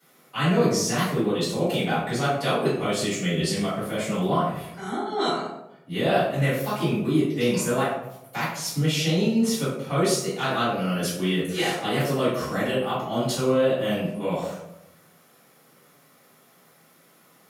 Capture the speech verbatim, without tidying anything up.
I know exactly what he's talking about because I've dealt with postage meters in my professional life. Oh. Yeah, and they're fucking weird things. They're like fax machines for posting. I, I don't know, it's weird. Yeah. Uh, you have to load credit up onto it and, oh.